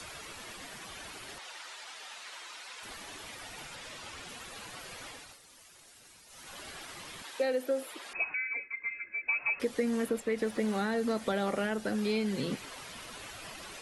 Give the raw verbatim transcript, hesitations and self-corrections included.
Claro, estos que tengo esas fechas, tengo algo para ahorrar también y